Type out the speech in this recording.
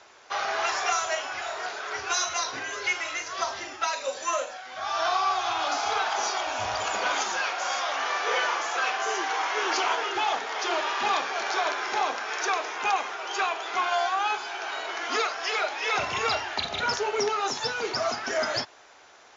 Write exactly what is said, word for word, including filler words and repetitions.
That's what we want to see! Okay.